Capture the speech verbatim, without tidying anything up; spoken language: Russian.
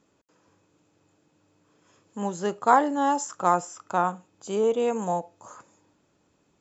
музыкальная сказка теремок